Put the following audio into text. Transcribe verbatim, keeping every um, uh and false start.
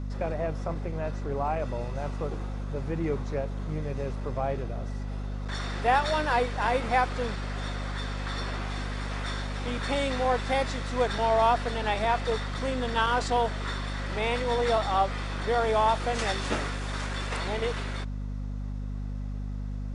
It's got to have something that's reliable, and that's what the VideoJet unit has provided us. That one, I, I'd have to be paying more attention to it more often, and I have to clean the nozzle manually uh, very often, and, and it